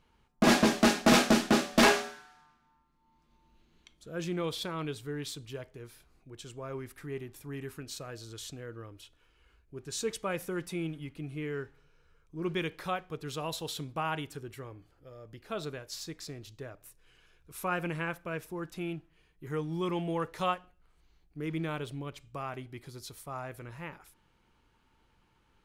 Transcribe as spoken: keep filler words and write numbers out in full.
So as you know, sound is very subjective, which is why we've created three different sizes of snare drums. With the six by thirteen, you can hear a little bit of cut, but there's also some body to the drum uh, because of that six inch depth. The five and a half by fourteen, you hear a little more cut, maybe not as much body because it's a five and a half.